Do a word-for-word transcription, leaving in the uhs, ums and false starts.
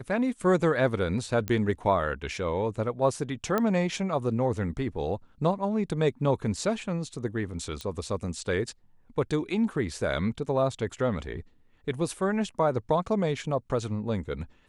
If any further evidence had been required to show that it was the determination of the Northern people not only to make no concessions to the grievances of the Southern States, but to increase them to the last extremity, it was furnished by the proclamation of President Lincoln